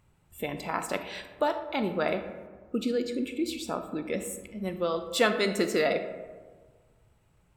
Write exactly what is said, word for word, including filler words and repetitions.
Fantastic. But anyway, would you like to introduce yourself, Lucas? And then we'll jump into today.